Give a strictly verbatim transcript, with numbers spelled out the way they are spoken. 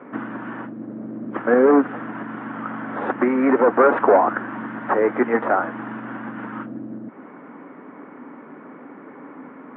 Smooth. Speed of a brisk walk. Taking your time.